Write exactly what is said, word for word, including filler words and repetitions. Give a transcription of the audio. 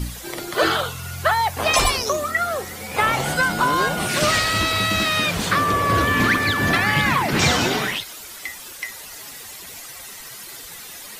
Oh no! That's the on switch! Ah!